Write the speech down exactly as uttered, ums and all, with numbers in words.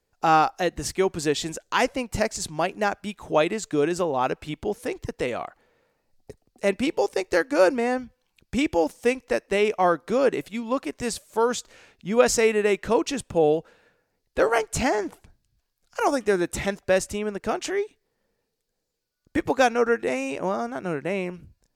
uh, at the skill positions, I think Texas might not be quite as good as a lot of people think that they are. And people think they're good, man. People think that they are good. If you look at this first U S A Today coaches poll, they're ranked tenth. I don't think they're the tenth best team in the country. People got Notre Dame. Well, not Notre Dame.